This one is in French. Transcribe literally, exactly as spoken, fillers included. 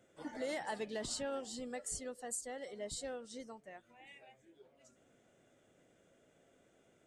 Couplée avec la chirurgie maxillo-faciale et la chirurgie dentaire.